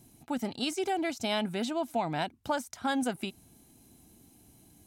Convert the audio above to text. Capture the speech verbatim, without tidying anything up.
with an easy-to-understand visual format plus tons of features.